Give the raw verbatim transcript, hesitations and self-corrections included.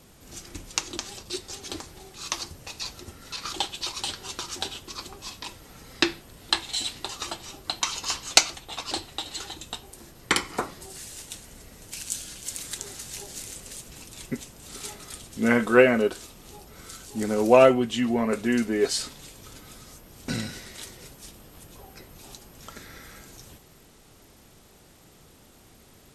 Now granted, you know, why would you want to do this?